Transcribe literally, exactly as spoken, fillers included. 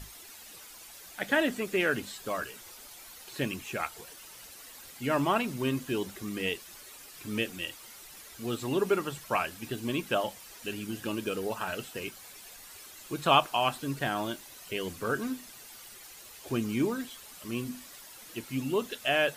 I kind of think they already started sending Shockwave. The Armani Winfield commit commitment was a little bit of a surprise because many felt that he was going to go to Ohio State with top Austin talent Caleb Burton, Quinn Ewers. I mean, if you look at